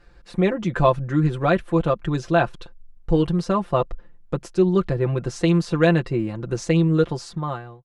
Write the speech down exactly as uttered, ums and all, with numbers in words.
Smerdyakov drew his right foot up to his left, pulled himself up, but still looked at him with the same serenity and the same little smile.